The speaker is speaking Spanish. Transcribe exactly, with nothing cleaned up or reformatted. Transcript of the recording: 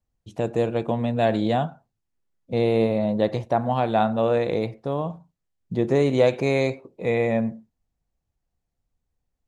Esta te recomendaría, eh, ya que estamos hablando de esto, yo te diría que eh,